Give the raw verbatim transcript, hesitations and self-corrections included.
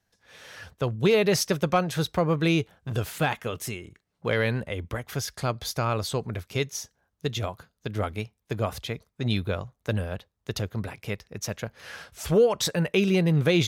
The weirdest of the bunch was probably The Faculty, wherein a Breakfast Club-style assortment of kids, the jock, the druggie, the goth chick, the new girl, the nerd, the token black kid, et cetera, thwart an alien invasion